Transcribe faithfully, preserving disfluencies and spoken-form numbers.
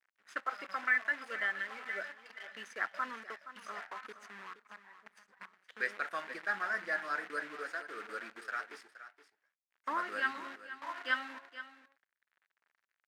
Seperti pemerintah juga dananya juga disiapkan untuk, eee, Covid semua. Best perform kita malah Januari dua ribu dua puluh satu loh, dua ribu seratus. Oh, Sama yang dua ribu dua puluh. yang yang